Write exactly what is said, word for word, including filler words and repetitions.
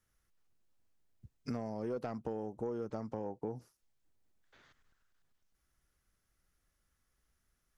No, yo tampoco, yo tampoco.